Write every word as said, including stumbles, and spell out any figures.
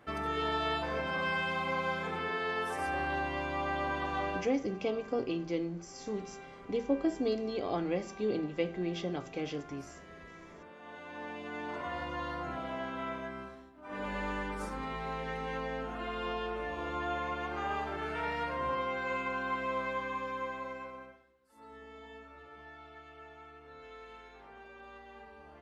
Dressed in chemical agent suits, they focus mainly on rescue and evacuation of casualties.